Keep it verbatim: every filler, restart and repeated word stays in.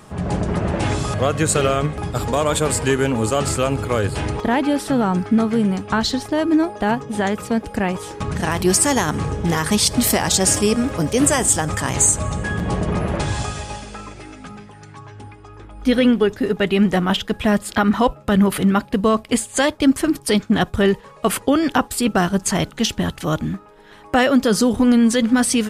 Радіо Салам, Ахбар Ашерслебен у Зальцланд-Крайс. Радіо Салам, новини Ашерслебену та Зальцланд-Крайс. Radio Salam, Nachrichten für Aschersleben und den Salzlandkreis. Die Ringbrücke über dem Damaschkeplatz am Hauptbahnhof in Magdeburg ist seit dem fünfzehnten April auf unabsehbare Zeit gesperrt worden. Bei Untersuchungen sind massive